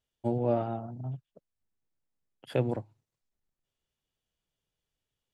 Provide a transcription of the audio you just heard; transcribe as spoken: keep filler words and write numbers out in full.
هو خبرة.